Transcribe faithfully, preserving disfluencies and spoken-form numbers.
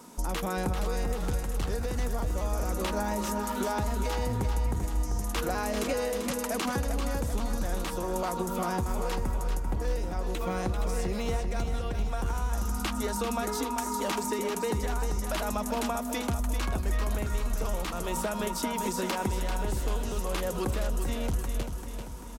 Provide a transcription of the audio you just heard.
I find my way. Even if I fall, I go rise and fly again. Fly again. And find the way soon, and so I go find my way. Hey, I go find my way. See me, I got blood in my eyes. Tears on my cheek. Yeah, we say you're better, but I'm up on my feet. I'm a coming in town. I'm a chief. So yeah, me, I'm a soul. No, no, yeah, but I'm team.